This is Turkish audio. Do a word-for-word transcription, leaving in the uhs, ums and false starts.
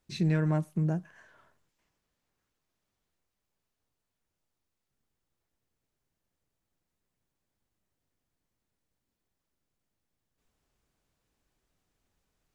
düşünüyorum aslında.